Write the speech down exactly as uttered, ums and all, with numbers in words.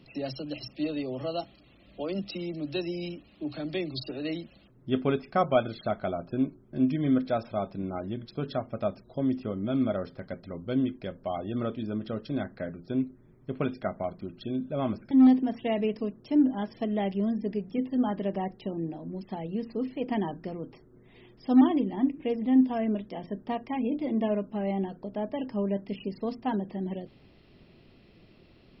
siyaasadda xisbiyada iyo ururada oo intii muddadii uu kambeynku socday የፖለቲካ ባለድርሻ አካላትን እንዲሁም የምርጫ ስርዓትና የግጭቶች አፈታት ኮሚቴውን መመሪያዎች ተከትለው በሚገባ የምረጡ ዘመቻዎችን ያካሄዱትን የፖለቲካ ፓርቲዎችን ለማመስገን መስሪያ ቤቶችም አስፈላጊውን ዝግጅት ማድረጋቸውን ነው ሙሳ ዩሱፍ የተናገሩት። ሶማሊላንድ ፕሬዝዳንታዊ ምርጫ ስታካሂድ እንደ አውሮፓውያን አቆጣጠር ከ ሁለት ሺህ ሶስት ዓመተ ምህረት